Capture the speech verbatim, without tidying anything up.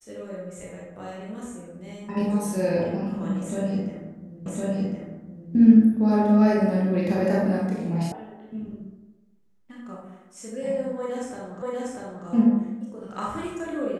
白いお店がいっぱいありますよね。あります。もうなんか川に本当に、住んでても、海に本当に、住んでても。うん。うん、ワールドワイドな料理食べたくなってきました。うん。なんか渋谷で思い出したのが、一個なんかアフリカ料理